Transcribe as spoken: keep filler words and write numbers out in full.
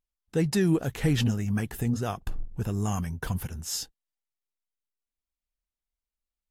They do occasionally make things up with alarming confidence.